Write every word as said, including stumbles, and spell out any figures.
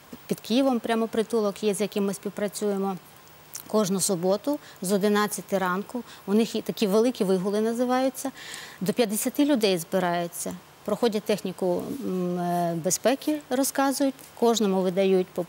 під Києвом прямо притулок є, з яким ми співпрацюємо. Кожну суботу з одинадцяти ранку, у них такі великі вигули називаються, до п'ятдесяти людей збираються. Проходять техніку безпеки, розказують, кожному видають по